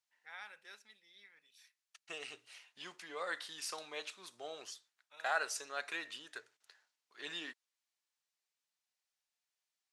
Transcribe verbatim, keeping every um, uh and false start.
Cara, Deus me livre. E o pior é que são médicos bons. Ah. Cara, você não acredita. Ele...